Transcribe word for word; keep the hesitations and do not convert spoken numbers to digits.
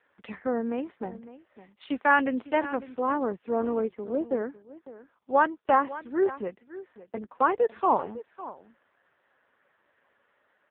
To her amazement, she found instead of a flower thrown away to wither, one fast rooted and quite at home.